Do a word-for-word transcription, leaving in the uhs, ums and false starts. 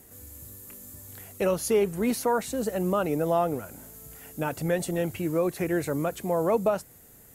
It'll save resources and money in the long run. Not to mention M P rotators are much more robust